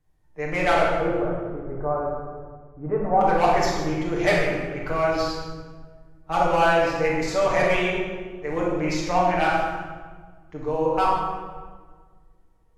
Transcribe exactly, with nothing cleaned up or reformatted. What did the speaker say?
They're made out of paper because you didn't want the rockets to be too heavy, because otherwise they'd be so heavy they wouldn't be strong enough to go up.